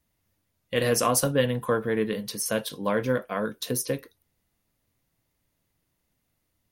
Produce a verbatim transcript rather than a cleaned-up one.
It has also been incorporated into such larger artistic